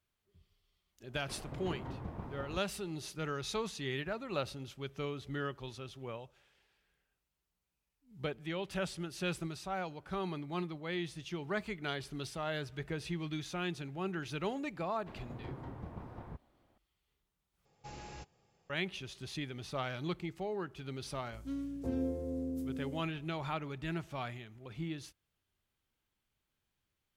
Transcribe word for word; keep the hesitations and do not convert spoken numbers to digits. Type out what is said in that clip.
That's the point. There are lessons that are associated, other lessons with those miracles as well. But the Old Testament says the Messiah will come, and one of the ways that you'll recognize the Messiah is because he will do signs and wonders that only God can do. We're anxious to see the Messiah and looking forward to the Messiah. But they wanted to know how to identify him. Well, he is